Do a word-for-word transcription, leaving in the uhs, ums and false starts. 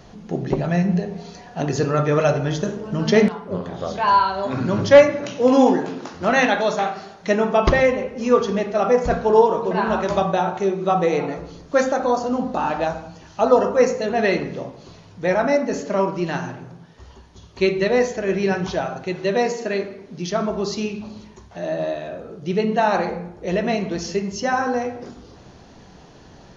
pubblicamente, anche se non abbiamo parlato di magistratura, non c'entra no, no, bravo. Non c'entra o nulla, non è una cosa che non va bene, io ci metto la pezza a coloro con bravo. Una che va, che va bene, questa cosa non paga. Allora questo è un evento veramente straordinario che deve essere rilanciato, che deve essere, diciamo così, eh, diventare elemento essenziale